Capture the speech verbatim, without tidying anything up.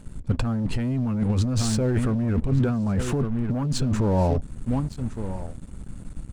The time came when it was necessary for me to put down my foot once and for all. Once and for all.